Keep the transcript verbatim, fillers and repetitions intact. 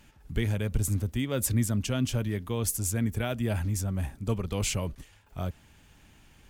be ha reprezentativac Nizam Čančar je gost Zenit radija. Nizame, dobrodošao.